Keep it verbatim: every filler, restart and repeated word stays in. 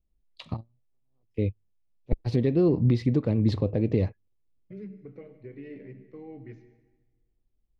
Oh, oke. Maksudnya tuh bis gitu kan, bis kota gitu ya? Hmm, betul. Jadi itu bis